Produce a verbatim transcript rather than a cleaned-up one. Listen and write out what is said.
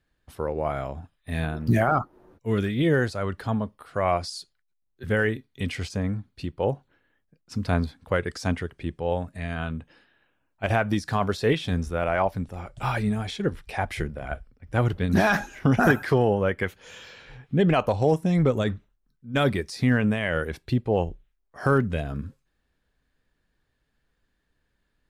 for a while. And yeah, over the years, I would come across very interesting people, sometimes quite eccentric people. And I'd have these conversations that I often thought, oh, you know, I should have captured that. Like that would have been really cool. Like if maybe not the whole thing, but like nuggets here and there, if people heard them.